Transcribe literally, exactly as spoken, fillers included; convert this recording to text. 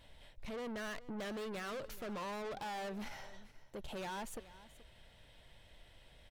kind of not numbing out from all of the chaos